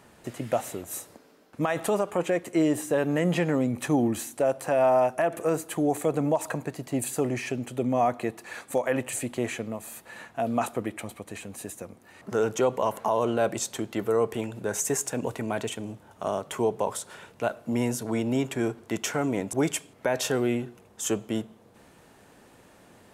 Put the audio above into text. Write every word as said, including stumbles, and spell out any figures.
city buses. My TOSA project is an engineering tools that uh, help us to offer the most competitive solution to the market for electrification of uh, mass public transportation system. The job of our lab is to developing the system optimization uh, toolbox. That means we need to determine which battery should be